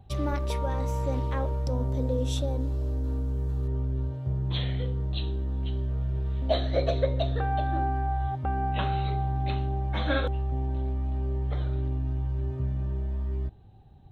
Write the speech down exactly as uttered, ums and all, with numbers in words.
Much worse than outdoor pollution.